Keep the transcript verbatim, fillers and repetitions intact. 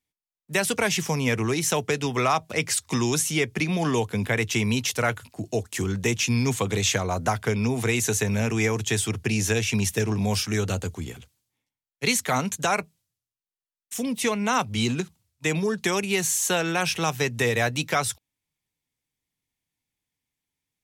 Deasupra șifonierului sau pe dulap exclus e primul loc în care cei mici trag cu ochiul, deci nu fă greșeala dacă nu vrei să se năruie orice surpriză și misterul moșului odată cu el. Riscant, dar funcționabil, de multe ori e să-l lași la vedere, adică